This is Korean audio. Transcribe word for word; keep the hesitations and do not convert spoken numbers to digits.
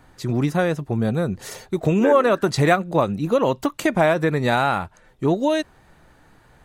지금 우리 사회에서 보면은 공무원의 네. 어떤 재량권 이걸 어떻게 봐야 되느냐 요거에